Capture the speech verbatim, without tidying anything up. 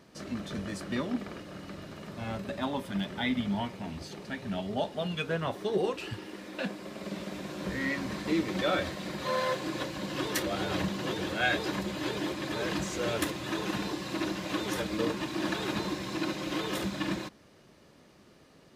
into this build. Uh, the Elephant at eighty microns. Taken a lot longer than I thought. And here we go. Wow, look at that. That's, uh, let's have a look.